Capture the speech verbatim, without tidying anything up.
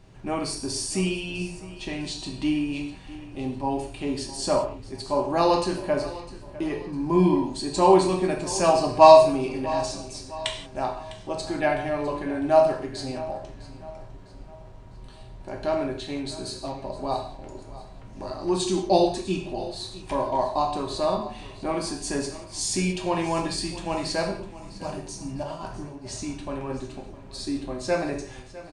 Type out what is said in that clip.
Notice the C changed to D in both cases. So it's called relative because it moves. It's always looking at the cells above me in essence. Now, let's go down here and look at another example. In fact, I'm going to change this up. Well, well, let's do alt equals for our auto sum. Notice it says C twenty-one to C twenty-seven, but it's not really C twenty-one to C twenty-seven. It's